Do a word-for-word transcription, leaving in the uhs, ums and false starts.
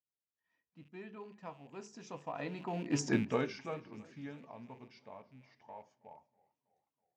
Die Bildung terroristischer Vereinigungen ist in Deutschland und vielen anderen Staaten strafbar.